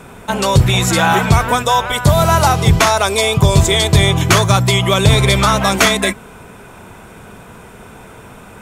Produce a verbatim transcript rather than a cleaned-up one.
Noticias. Y más cuando pistolas las disparan inconscientes. Los gatillos alegres matan gente.